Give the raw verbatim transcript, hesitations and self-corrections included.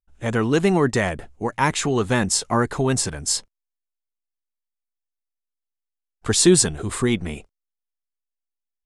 either living or dead, or actual events, are a coincidence. For Susan, who freed me.